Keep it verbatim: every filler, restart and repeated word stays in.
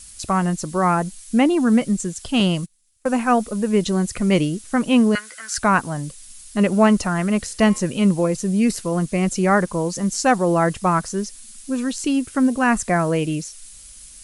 correspondence abroad, many remittances came for the help of the Vigilance Committee from England and Scotland, and at one time an extensive invoice of useful and fancy articles in several large boxes was received from the Glasgow ladies.